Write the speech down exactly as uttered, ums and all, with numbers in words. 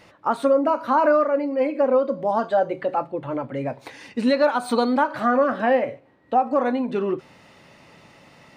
अश्वगंधा खा रहे हो रनिंग नहीं कर रहे हो तो बहुत ज़्यादा दिक्कत आपको उठाना पड़ेगा। इसलिए अगर अश्वगंधा खाना है तो आपको रनिंग जरूर